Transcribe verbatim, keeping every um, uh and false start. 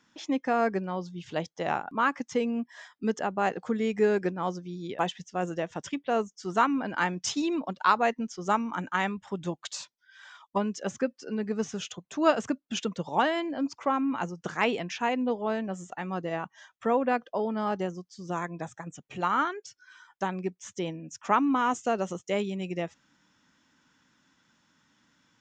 Techniker, genauso wie vielleicht der Marketing-Mitarbeit Kollege, genauso wie beispielsweise der Vertriebler zusammen in einem Team und arbeiten zusammen an einem Produkt. Und es gibt eine gewisse Struktur. Es gibt bestimmte Rollen im Scrum, also drei entscheidende Rollen. Das ist einmal der Product Owner, der sozusagen das Ganze plant. Dann gibt es den Scrum Master, das ist derjenige, der